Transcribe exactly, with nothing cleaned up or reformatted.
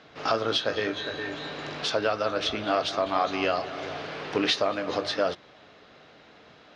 हज़रत साहेब सजादा नशीन आस्ताना आलिया गुलिस्तान बहुत से